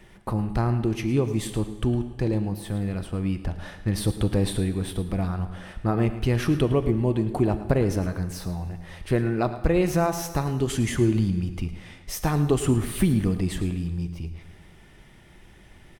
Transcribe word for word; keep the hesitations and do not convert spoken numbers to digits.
contandoci. Io ho visto tutte le emozioni della sua vita nel sottotesto di questo brano, ma mi è piaciuto proprio il modo in cui l'ha presa la canzone, cioè l'ha presa stando sui suoi limiti, stando sul filo dei suoi limiti.